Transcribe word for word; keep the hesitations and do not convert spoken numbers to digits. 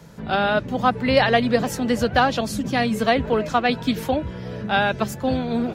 Euh, pour appeler à la libération des otages en soutien à Israël pour le travail qu'ils font, euh, parce qu'on